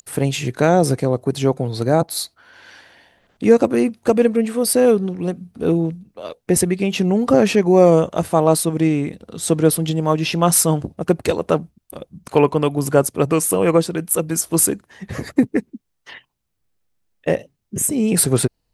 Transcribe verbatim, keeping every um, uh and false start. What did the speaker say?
frente de casa, que ela cuida de alguns gatos. E eu acabei, acabei lembrando de você. Eu, não lem- eu, ah, percebi que a gente nunca chegou a, a falar sobre, sobre o assunto de animal de estimação. Até porque ela tá ah, colocando alguns gatos para adoção e eu gostaria de saber se você. É, sim, se você